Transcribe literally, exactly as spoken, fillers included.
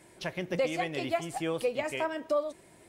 Mucha gente que vive en edificios. Que ya, que ya y que... estaban todos